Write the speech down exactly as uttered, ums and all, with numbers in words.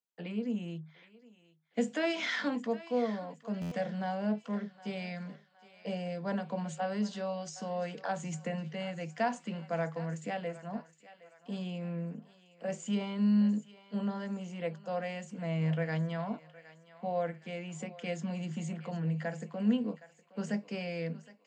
salir y estoy un poco consternada porque, eh, bueno, como sabes, yo soy asistente de casting para comerciales, ¿no? Y mm, recién uno de mis directores me regañó porque dice que es muy difícil comunicarse conmigo, cosa que